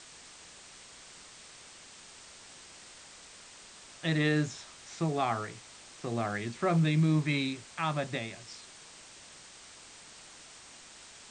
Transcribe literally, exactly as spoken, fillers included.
It is Solari. Solari. It's from the movie Amadeus.